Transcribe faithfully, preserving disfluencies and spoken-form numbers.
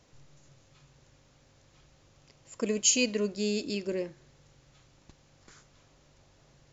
включи другие игры